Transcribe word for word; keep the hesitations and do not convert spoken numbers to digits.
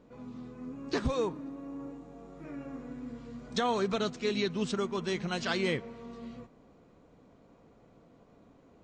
देखो, जाओ इबरत के लिए दूसरों को देखना चाहिए।